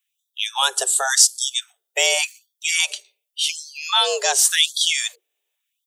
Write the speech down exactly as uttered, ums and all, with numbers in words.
you want to first give a big, big, humongous thank you